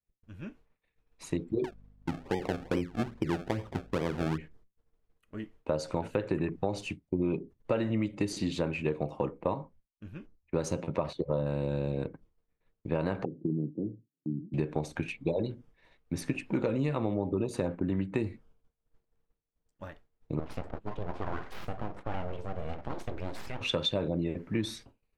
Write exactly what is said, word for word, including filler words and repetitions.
Mm-hmm. C'est que il faut qu'on prenne plus que le temps que tu as revenu. Oui. Parce qu'en fait, les dépenses, tu peux pas les limiter si jamais tu les contrôles pas. Mm-hmm. Tu vois, ça peut partir euh, vers n'importe quel montant, tu dépenses que tu gagnes. Mais ce que tu peux gagner à un moment donné, c'est un peu limité. Ouais. Et donc, ça peut te faire cinquante fois la maison de dépenses, et bien sûr, chercher à gagner plus.